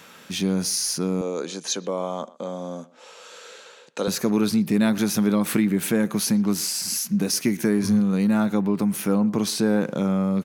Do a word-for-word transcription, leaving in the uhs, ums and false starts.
že, s, že třeba uh, ta deska bude znít jinak, protože jsem vydal Free Wi-Fi jako single z desky, který zněl jinak a byl tam film prostě, uh,